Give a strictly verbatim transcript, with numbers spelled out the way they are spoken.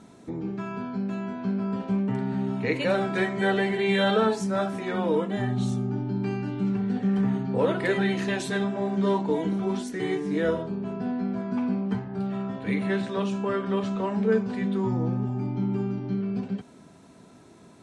Que canten de alegría las naciones, porque riges el mundo con justicia, riges los pueblos con rectitud.